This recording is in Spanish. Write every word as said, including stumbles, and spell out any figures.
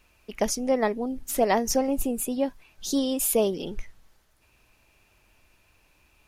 Para la promoción del álbum se lanzó el sencillo "He is Sailing".